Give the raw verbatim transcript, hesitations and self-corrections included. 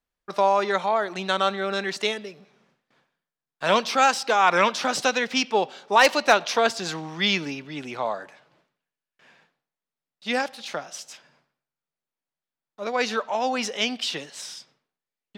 with all your heart. Lean not on your own understanding. I don't trust God. I don't trust other people. Life without trust is really, really hard. You have to trust. Otherwise, you're always anxious.